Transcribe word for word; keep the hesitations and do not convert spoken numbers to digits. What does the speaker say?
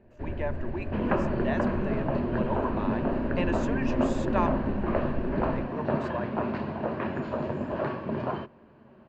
week after week, because that's what they have been won over by. And as soon as you stop them, they will most likely